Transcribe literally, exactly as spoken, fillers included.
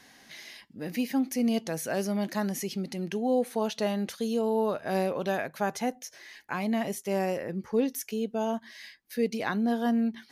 Wie funktioniert das? Also man kann es sich mit dem Duo vorstellen, Trio äh, oder Quartett. Einer ist der Impulsgeber für die anderen.